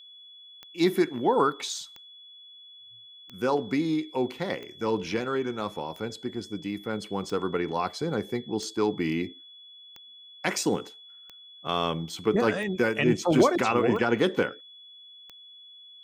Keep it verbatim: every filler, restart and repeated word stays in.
if it works, they'll be okay. They'll generate enough offense because the defense, once everybody locks in, I think will still be excellent. Um, so, but yeah, like and, that, and it's just got to, you got to get there.